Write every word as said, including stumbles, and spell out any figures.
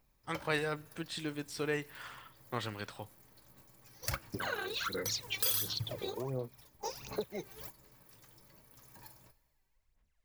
Incroyable, petit lever de soleil. Non, j'aimerais trop.